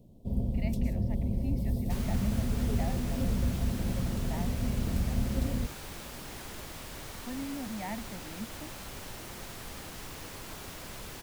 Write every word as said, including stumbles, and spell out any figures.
¿Crees que los sacrificios y las carnes sacrificadas son necesarios? ¿Puedes gloriarte de esto?